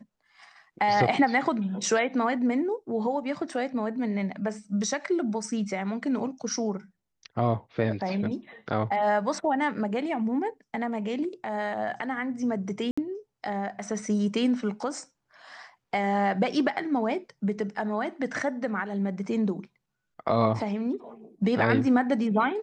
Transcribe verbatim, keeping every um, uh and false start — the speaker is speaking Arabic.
آه، احنا بالظبط. بناخد شوية مواد منه وهو بياخد شوية مواد مننا، بس بشكل بسيط، يعني ممكن نقول قشور. اه، فهمت فهمت. فاهمني؟ اه. آه بص، هو انا مجالي عموما، انا مجالي آه انا عندي مادتين آه اساسيتين في القسم. آه باقي بقى المواد بتبقى مواد بتخدم على المادتين دول. اه. فاهمني؟ بيبقى ايوه. عندي مادة ديزاين،